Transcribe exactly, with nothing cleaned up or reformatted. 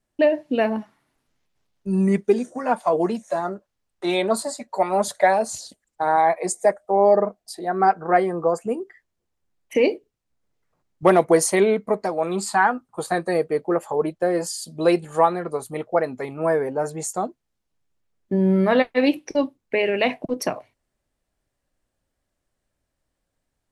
La, la. Mi película favorita, eh, no sé si conozcas a este actor, se llama Ryan Gosling. ¿Sí? Bueno, pues él protagoniza, justamente mi película favorita es Blade Runner dos mil cuarenta y nueve. ¿La has visto? No la he visto, pero la he escuchado.